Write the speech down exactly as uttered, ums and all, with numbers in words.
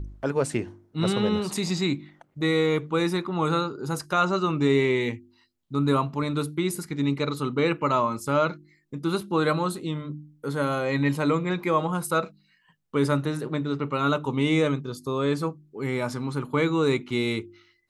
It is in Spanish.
algo así, más o Mm, menos. sí, sí, sí. De, puede ser como esas, esas casas donde, donde van poniendo pistas que tienen que resolver para avanzar. Entonces podríamos, im- o sea, en el salón en el que vamos a estar, pues antes, de- mientras preparan la comida, mientras todo eso, eh, hacemos el juego de que